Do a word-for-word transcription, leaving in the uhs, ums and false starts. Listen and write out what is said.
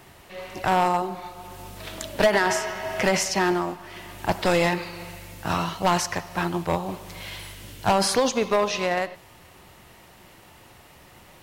uh, pre nás, kresťanov, a to je uh, láska k Pánu Bohu. Uh, služby Božie